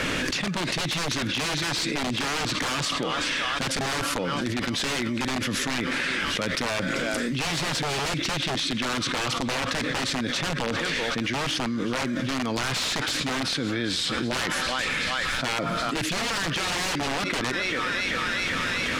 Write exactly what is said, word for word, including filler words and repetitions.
The temple teachings of Jesus in John's Gospel. That's a mouthful. If you can say it, you can get in for free. But uh, Jesus has some unique teachings to John's Gospel. They all take place in the temple in Jerusalem right during the last six months of his life. Uh, if you are John eight and look at it,